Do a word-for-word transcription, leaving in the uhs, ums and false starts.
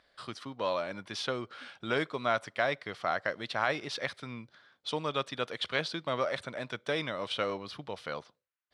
goed voetballen. En het is zo leuk om naar te kijken vaak. Weet je, hij is echt een, zonder dat hij dat expres doet, maar wel echt een entertainer of zo op het voetbalveld.